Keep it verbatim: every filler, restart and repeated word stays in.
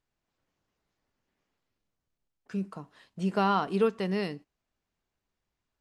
그니까 네가 이럴 때는